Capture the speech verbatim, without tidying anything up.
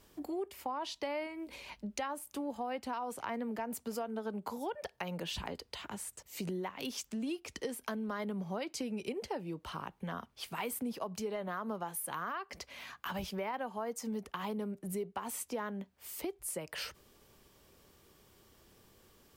gut vorstellen, dass du heute aus einem ganz besonderen Grund eingeschaltet hast. Vielleicht liegt es an meinem heutigen Interviewpartner. Ich weiß nicht, ob dir der Name was sagt, aber ich werde heute mit einem Sebastian Fitzek sprechen.